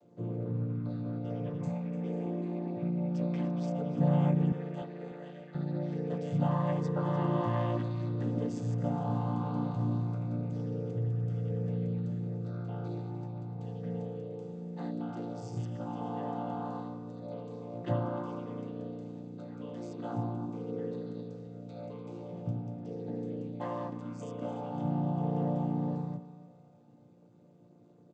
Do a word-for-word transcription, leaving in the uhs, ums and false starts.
to catch the very memory that flies by in the sky. And the sky, the sky, and the sky.